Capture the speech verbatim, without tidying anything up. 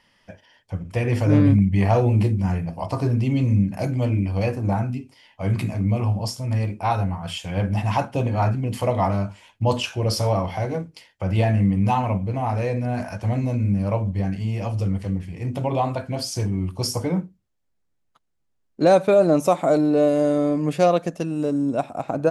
فبالتالي فده امم. بي- بيهون جدا علينا. فاعتقد ان دي من اجمل الهوايات اللي عندي، او يمكن اجملهم اصلا، هي القعده مع الشباب، ان احنا حتى نبقى قاعدين بنتفرج على ماتش كوره سوا او حاجه. فدي يعني من نعم ربنا عليا، ان انا اتمنى ان يا رب يعني ايه افضل مكمل فيه. انت برضو عندك نفس القصه كده؟ لا فعلا صح، ال- مشاركة ال- الأحداث